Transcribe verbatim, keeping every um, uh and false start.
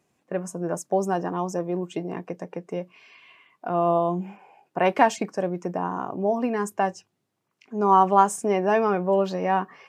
Treba sa teda spoznať a naozaj vylúčiť nejaké také tie uh, prekážky, ktoré by teda mohli nastať. No a vlastne zaujímavé bolo, že ja